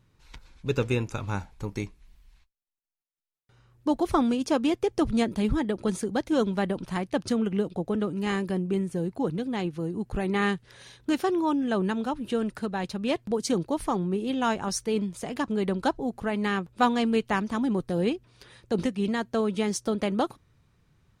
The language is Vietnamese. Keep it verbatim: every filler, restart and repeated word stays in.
Biên tập viên Phạm Hà thông tin. Bộ Quốc phòng Mỹ cho biết tiếp tục nhận thấy hoạt động quân sự bất thường và động thái tập trung lực lượng của quân đội Nga gần biên giới của nước này với Ukraine. Người phát ngôn Lầu Năm Góc John Kirby cho biết Bộ trưởng Quốc phòng Mỹ Lloyd Austin sẽ gặp người đồng cấp Ukraine vào ngày mười tám tháng mười một tới. Tổng thư ký NATO Jens Stoltenberg